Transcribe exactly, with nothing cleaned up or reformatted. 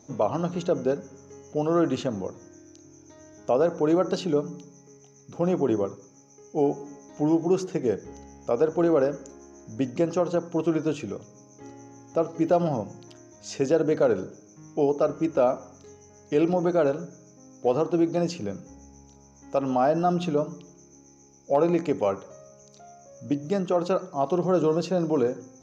বাহান্ন খ্রিস্টাব্দের পনেরোই ডিসেম্বর। তাদের পরিবারটা ছিল ধনী পরিবার ও পূর্বপুরুষ থেকে তাদের পরিবারে বিজ্ঞান চর্চা প্রচলিত ছিল। তার পিতামহ সেজার বেকারেল ও তার পিতা এলমো বেকারেল পদার্থবিজ্ঞানী ছিলেন। তার মায়ের নাম ছিল অরেলি কেপার্ড। বিজ্ঞান চর্চার আঁতর ঘরে জন্মেছিলেন বলে